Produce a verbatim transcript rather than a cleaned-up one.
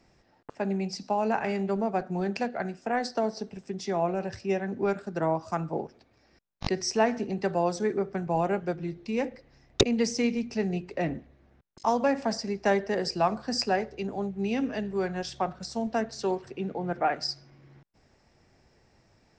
van die munisipale eiendomme wat moontlik aan die Vrystaatse provinsiale regering oorgedra gaan word. Dit sluit die Intabazwe Openbare Biblioteek en Desedi Kliniek in. Albei fasiliteite is lank gesluit en ontneem inwoners van gesondheidsorg en onderwys.